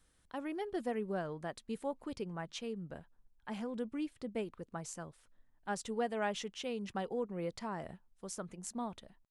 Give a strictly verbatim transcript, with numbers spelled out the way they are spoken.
I remember very well that before quitting my chamber, I held a brief debate with myself as to whether I should change my ordinary attire for something smarter.